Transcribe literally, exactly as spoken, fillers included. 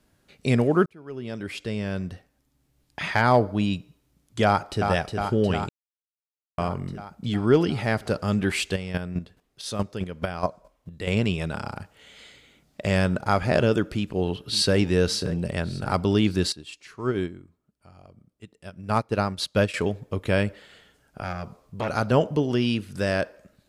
In order to really understand how we got to that point, um, you really have to understand something about Danny and I. And I've had other people say this, and, and I believe this is true. Um, it, not that I'm special, okay? Uh, but I don't believe that